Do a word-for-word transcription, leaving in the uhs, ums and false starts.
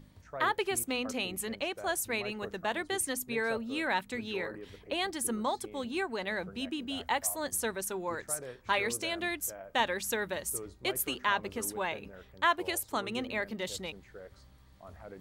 Abacus maintains an A plus rating with the Better Business Bureau year after year and is a multiple-year winner of B B B Excellent Service Awards. Higher standards, better service. It's the Abacus way. Abacus Plumbing and Air Conditioning.